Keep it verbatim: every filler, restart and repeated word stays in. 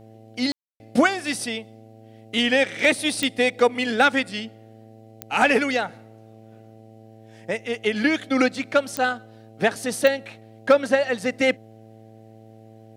Il n'est point ici. Il est ressuscité comme il l'avait dit. Alléluia. Et, et, et Luc nous le dit comme ça, verset cinq, comme elles étaient